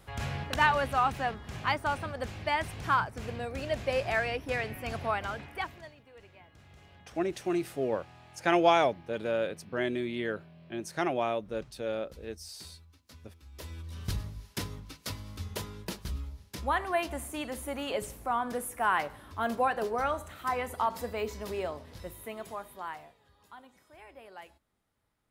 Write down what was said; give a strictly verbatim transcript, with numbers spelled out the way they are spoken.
That was awesome. I saw some of the best parts of the Marina Bay area here in Singapore, and I'll definitely do it again. twenty twenty-four. It's kind of wild that uh, it's a brand new year, and it's kind of wild that uh, it's the... One way to see the city is from the sky, on board the world's highest observation wheel, the Singapore Flyer. On a clear day like